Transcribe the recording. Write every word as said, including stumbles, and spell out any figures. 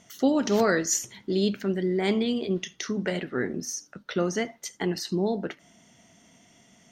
Four doors lead from the landing into two bedrooms, a closet, and a small but